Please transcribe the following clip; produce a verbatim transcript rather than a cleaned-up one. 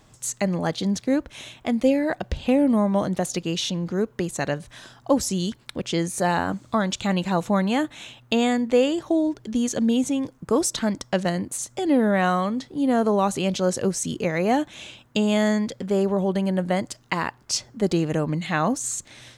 and Legends group, and they're a paranormal investigation group based out of O C, which is uh, Orange County, California, and they hold these amazing ghost hunt events in and around, you know, the Los Angeles O C area, and they were holding an event at the David Oman House.